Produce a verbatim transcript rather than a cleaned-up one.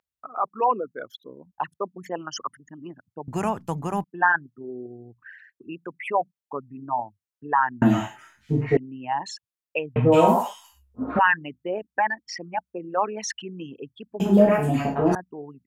απλώνεται αυτό. Αυτό που ήθελα να σου πει, το γκρο, το γκρο πλάν του, ή το πιο κοντινό πλάν της ταινίας, εδώ φάνεται πέρα σε μια πελώρια σκηνή. Εκεί που βλέπουμε τα του